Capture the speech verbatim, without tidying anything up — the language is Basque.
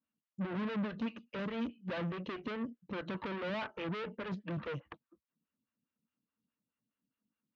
Mugimendutik herri galdeketen protokoloa ere prest dute.